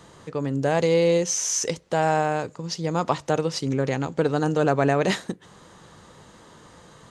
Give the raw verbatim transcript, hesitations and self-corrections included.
recomendar es esta, ¿cómo se llama? Bastardo sin Gloria, ¿no? Perdonando la palabra.